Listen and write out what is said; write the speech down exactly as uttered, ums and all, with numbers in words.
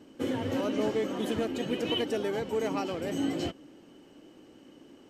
और लोग एक दूसरे से चिप चिप के चले हुए, बुरे हाल हो रहे हैं।